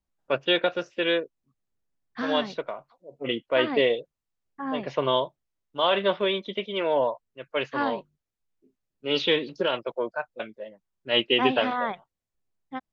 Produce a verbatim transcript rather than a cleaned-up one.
まあ、就活してる友はい。達とか、やっぱりいっぱいいはい。て、なんはい。かその、周りの雰囲気的にも、やっぱりその、はい。年収いくらのとこ受かったみたいな、内定出はい。はい。たみたいな。